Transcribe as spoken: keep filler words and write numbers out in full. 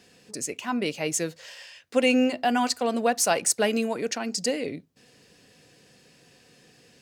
It can be a case of putting an article on the website explaining what you're trying to do.